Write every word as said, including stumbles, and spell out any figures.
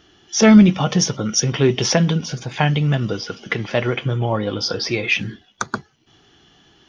Ceremony participants include descendants of the founding members of the Confederate Memorial Association.